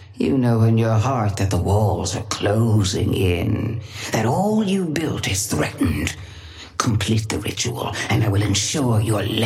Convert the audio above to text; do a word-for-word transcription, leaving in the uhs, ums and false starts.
You know in your heart that the walls are closing in, that all you built is threatened. Complete the ritual, and I will ensure your